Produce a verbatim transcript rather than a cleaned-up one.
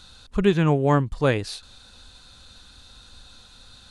Put it in a warm place.